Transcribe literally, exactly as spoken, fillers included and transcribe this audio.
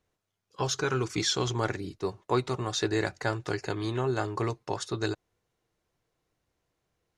Oscar lo fissò smarrito, poi tornò a sedere accanto al camino all'angolo opposto della